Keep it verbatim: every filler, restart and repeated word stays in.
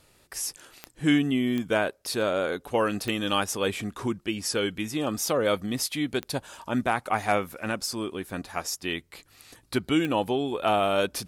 Who knew that uh, quarantine and isolation could be so busy? I'm sorry I've missed you, but uh, I'm back. I have an absolutely fantastic debut novel uh, to